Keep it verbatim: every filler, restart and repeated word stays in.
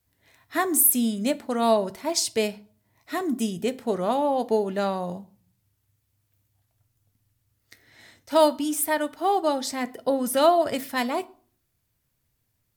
هم سینه پر آتش به، هم دیده پر آب اولی. تا بی سر و پا باشد اوضاع فلک